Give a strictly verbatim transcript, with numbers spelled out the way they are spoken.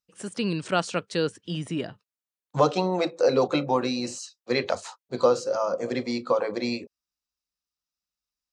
existing infrastructures easier? Working with a local body is very tough because uh, every week or every